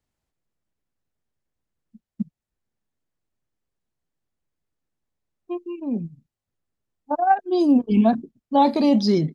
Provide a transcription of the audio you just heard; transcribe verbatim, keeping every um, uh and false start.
Hum. Ah, menina, não acredito.